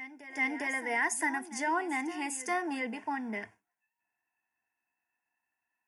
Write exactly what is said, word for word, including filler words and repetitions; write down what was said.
Delaware, son of John and Hester Milby Ponder.